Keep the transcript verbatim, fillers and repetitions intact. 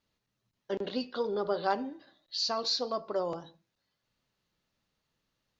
Enric el Navegant s'alça a la proa.